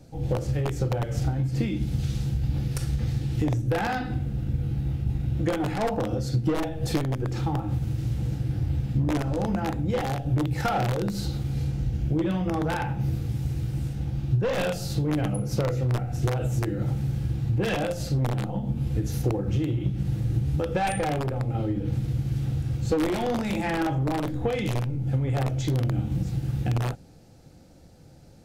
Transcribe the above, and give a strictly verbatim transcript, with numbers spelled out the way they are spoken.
plus a sub x times t. Is that going to help us get to the time? No, not yet, because we don't know that. This, we know, it starts from rest, so that's zero. This, we know, it's four g, but that guy we don't know either. So we only have one equation, and we have two unknowns. And that's